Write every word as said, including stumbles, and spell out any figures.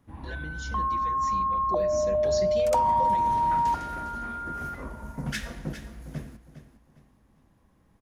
La medicina difensiva può essere positiva o negativa.